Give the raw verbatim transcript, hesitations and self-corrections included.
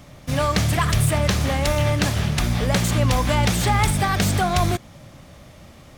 No, tracę tlen, lecz nie mogę przestać to